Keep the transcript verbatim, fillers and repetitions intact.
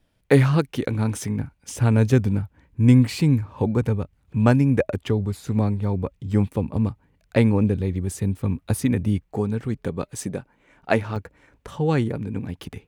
ꯑꯩꯍꯥꯛꯀꯤ ꯑꯉꯥꯡꯁꯤꯡꯅ ꯁꯥꯟꯅꯖꯗꯨꯅ ꯅꯤꯡꯁꯤꯡꯍꯧꯒꯗꯕ ꯃꯅꯤꯡꯗ ꯑꯆꯧꯕ ꯁꯨꯃꯥꯡ ꯌꯥꯎꯕ ꯌꯨꯝꯐꯝ ꯑꯃ ꯑꯩꯉꯣꯟꯗ ꯂꯩꯔꯤꯕ ꯁꯦꯟꯐꯝ ꯑꯁꯤꯅꯗꯤ ꯀꯣꯟꯅꯔꯣꯏꯗꯕ ꯑꯁꯤꯗ ꯑꯩꯍꯥꯛ ꯊꯋꯥꯏ ꯌꯥꯝꯅ ꯅꯨꯡꯉꯥꯏꯈꯤꯗꯦ ꯫